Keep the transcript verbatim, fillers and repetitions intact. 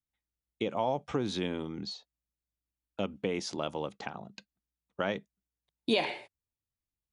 it all presumes a base level of talent, right? Yeah.